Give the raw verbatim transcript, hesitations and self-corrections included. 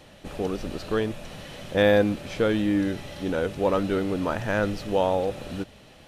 corners of the screen and show you, you know, what I'm doing with my hands while the